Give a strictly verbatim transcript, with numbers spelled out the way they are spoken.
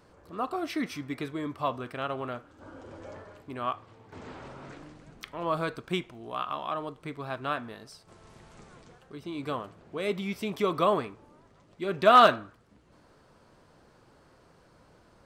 I'm not gonna shoot you because we're in public and I don't want to, you know, I, I don't want to hurt the people. I, I don't want the people to have nightmares. Where do you think you're going? Where do you think you're going? You're done!